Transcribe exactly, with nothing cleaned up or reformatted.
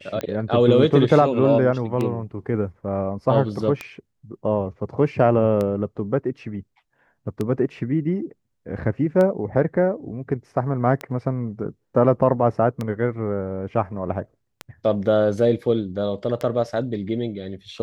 يعني انت بت- اولويه بتقول بتلعب للشغل، اه لول يعني مش للجيمنج. وفالورانت وكده، اه فانصحك بالظبط. تخش. اه فتخش على لابتوبات اتش بي. لابتوبات اتش بي دي خفيفة وحركة، وممكن تستحمل معاك مثلا تلات أربع ساعات من غير آه، شحن ولا حاجة. طب ده زي الفل، ده لو تلات اربع ساعات بالجيمنج يعني في